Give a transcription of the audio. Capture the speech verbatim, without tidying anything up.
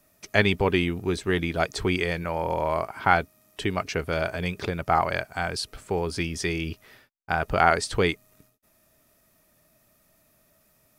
anybody was really like tweeting or had too much of a, an inkling about it as before Z Z uh, put out his tweet.